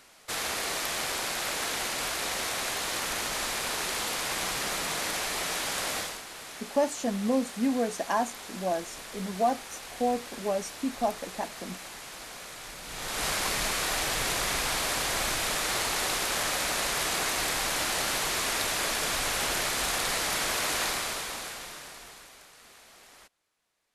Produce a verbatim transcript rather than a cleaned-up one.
The question most viewers asked was, in what corps was Peacock a captain?